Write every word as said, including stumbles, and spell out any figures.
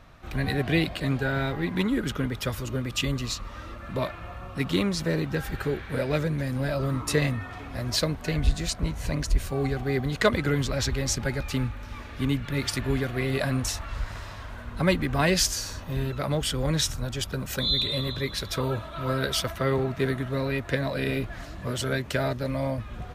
into the break, and uh, we, we knew it was going to be tough. There was going to be changes, but the game's very difficult with eleven men, let alone ten, and sometimes you just need things to fall your way. When you come to grounds like this against the bigger team, you need breaks to go your way, and I might be biased, uh, but I'm also honest, and I just didn't think we get any breaks at all, whether it's a foul, David Goodwillie, penalty, whether it's a red card or not.